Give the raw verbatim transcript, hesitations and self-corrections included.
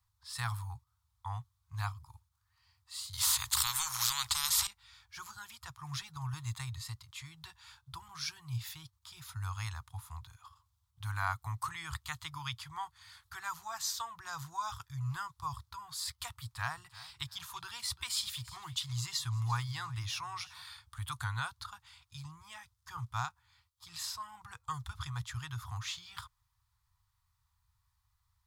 cerveau en argot. Si ces travaux vous ont intéressé, je vous invite à plonger dans le détail de cette étude dont je n'ai fait qu'effleurer la profondeur. De là à conclure catégoriquement que la voix semble avoir une importance capitale et qu'il faudrait spécifiquement utiliser ce moyen d'échange plutôt qu'un autre, il n'y a qu'un pas qu'il semble un peu prématuré de franchir